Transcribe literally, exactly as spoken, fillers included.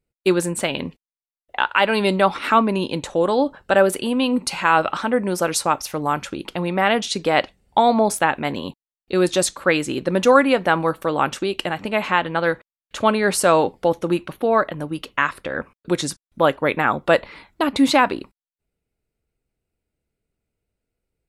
It was insane. I don't even know how many in total, but I was aiming to have one hundred newsletter swaps for launch week, and we managed to get almost that many. It was just crazy. The majority of them were for launch week, and I think I had another twenty or so both the week before and the week after, which is like right now, but not too shabby.